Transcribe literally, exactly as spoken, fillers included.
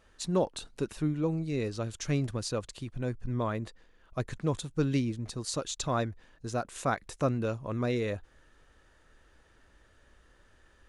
It's not that through long years I have trained myself to keep an open mind. I could not have believed until such time as that fact thunder on my ear.